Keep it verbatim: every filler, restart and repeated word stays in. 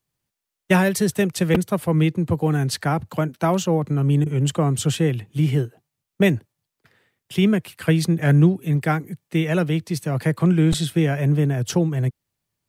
Jeg har altid stemt til venstre for midten på grund af en skarp grøn dagsorden og mine ønsker om social lighed. Men klimakrisen er nu engang det allervigtigste og kan kun løses ved at anvende atomenergi.